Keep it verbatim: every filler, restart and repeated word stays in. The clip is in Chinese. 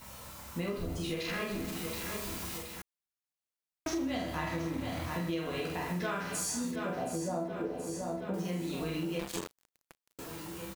没有统计学差异。住院的发生率分别为百分之二十七、百分之二十九，风险比为零点九。